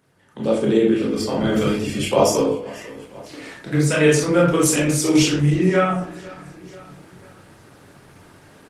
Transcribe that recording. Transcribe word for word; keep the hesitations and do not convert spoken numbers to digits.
Und dafür lebe ich und das macht mir einfach richtig viel Spaß auch. Du gibst dann jetzt hundert Prozent Social Media.